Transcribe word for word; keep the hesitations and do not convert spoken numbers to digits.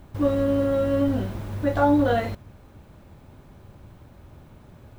มึงไม่ต้องเลย